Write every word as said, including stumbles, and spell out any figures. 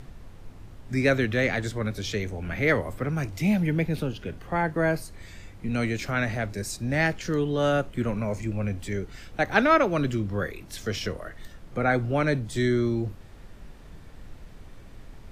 the other day, I just wanted to shave all my hair off. But I'm like, damn, you're making such good progress. You know, you're trying to have this natural look. You don't know if you want to do... Like, I know I don't want to do braids, for sure. But I want to do...